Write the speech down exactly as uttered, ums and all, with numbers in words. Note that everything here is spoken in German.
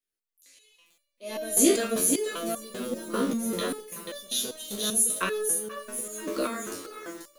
Er basiert aber basiert auf dem Roman des Schriftstellers Axel Fugard.